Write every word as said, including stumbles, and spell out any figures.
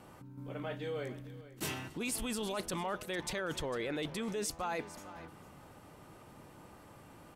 What am I doing? Least weasels like to mark their territory, and they do this by...